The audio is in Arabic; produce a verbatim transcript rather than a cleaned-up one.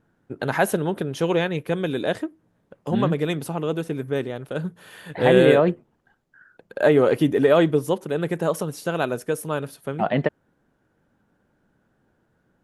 انا حاسس ان ممكن شغله يعني يكمل للاخر. هما امم. مجالين بصراحه لغايه دلوقتي اللي في بالي يعني، فاهم؟ هل الاي آه، اي؟ ايوه اكيد الاي اي بالظبط، لانك انت اصلا هتشتغل على الذكاء الصناعي نفسه، اه فاهمني؟ انت